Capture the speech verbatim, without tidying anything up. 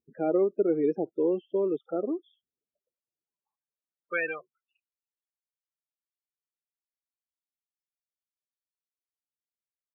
¿Carro te refieres a todos, todos los carros? Pero...